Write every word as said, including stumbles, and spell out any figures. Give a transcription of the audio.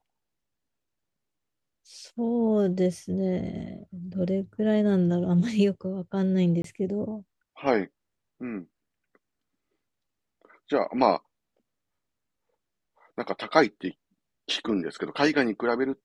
そうですね。どれくらいなんだろう。あまりよくわかんないんですけど。はい。うん。じゃあ、まあ、なんか高いって聞くんですけど、海外に比べる